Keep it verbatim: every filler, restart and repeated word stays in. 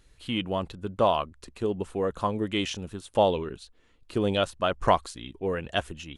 He had wanted the dog to kill before a congregation of his followers, killing us by proxy or in effigy.